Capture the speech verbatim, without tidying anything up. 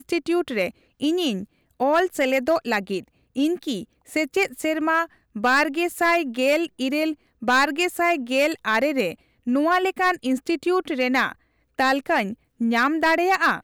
Institute ᱨᱮ ᱤᱧᱤᱧ ᱚᱞ ᱥᱮᱞᱮᱫᱚᱜ ᱞᱟᱹᱜᱤᱫ, ᱤᱧ ᱠᱤ ᱥᱮᱪᱮᱫ ᱥᱮᱨᱢᱟ ᱵᱟᱨᱜᱮᱥᱟᱭ ᱜᱮᱞ ᱤᱨᱟᱹᱞ ᱵᱟᱨᱜᱮᱥᱟᱭ ᱜᱮᱞ ᱟᱨᱮ ᱨᱮ ᱱᱚᱣᱟ ᱞᱮᱠᱟᱱ ᱤᱱᱥᱴᱤᱴᱤᱭᱩᱴ ᱨᱮᱱᱟᱜ ᱛᱟᱞᱠᱟᱹᱧ ᱧᱟᱢ ᱫᱟᱲᱮᱭᱟᱜᱼᱟ ?